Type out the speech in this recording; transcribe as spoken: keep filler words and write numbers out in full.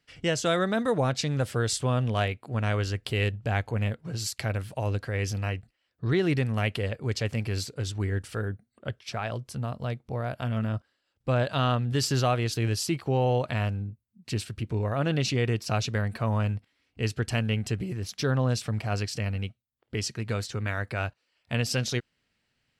Yeah, so I remember watching the first one like when I was a kid, back when it was kind of all the craze, and I really didn't like it, which I think is, is weird for a child to not like Borat. I don't know. But um, this is obviously the sequel, and just for people who are uninitiated, Sacha Baron Cohen is pretending to be this journalist from Kazakhstan, and he basically goes to America and essentially